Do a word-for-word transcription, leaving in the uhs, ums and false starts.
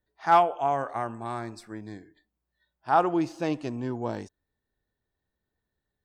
How are our minds renewed? How do we think in new ways?